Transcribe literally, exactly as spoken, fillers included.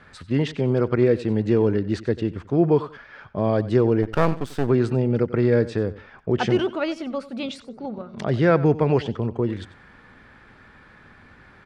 студенческими мероприятиями, делали дискотеки в клубах, делали кампусы, выездные мероприятия. Очень... А ты руководитель был студенческого клуба? Я был помощником руководителя.